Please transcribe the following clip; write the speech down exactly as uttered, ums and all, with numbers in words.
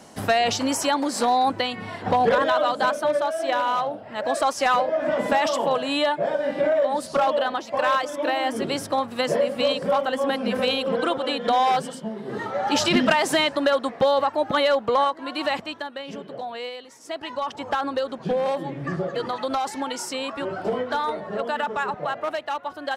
Festa, iniciamos ontem com o Carnaval da Ação Social, né, com o Social Festifolia, com os programas de C R A S, C R E S, Serviço de Convivência de Vínculo, Fortalecimento de Vínculo, Grupo de Idosos. Estive presente no meio do povo, acompanhei o bloco, me diverti também junto com eles. Sempre gosto de estar no meio do povo, do nosso município. Então, eu quero aproveitar a oportunidade